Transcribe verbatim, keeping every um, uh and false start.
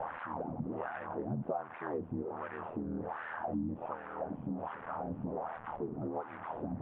Yeah, I think so. I'm curious, what is, what you plan, what you